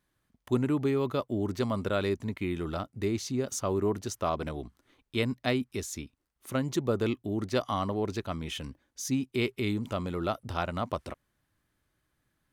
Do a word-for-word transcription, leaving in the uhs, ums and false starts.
പുനരുപയോഗ ഊർജ്ജ മന്ത്രാലയത്തിന് കീഴിലുള്ള ദേശീയ സൗരോർജ്ജ സ്ഥാപനവും എൻഐഎസ്ഇ, ഫ്രഞ്ച് ബദൽ ഊർജ്ജ ആണവോർജ്ജ കമ്മീഷൻ സിഎഎയും തമ്മിലുള്ള ധാരണാപത്രം.